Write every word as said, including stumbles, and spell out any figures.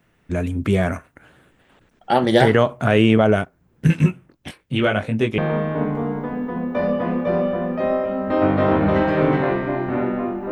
la limpiaron. Ah, mira. Pero ahí iba la, iba la gente que...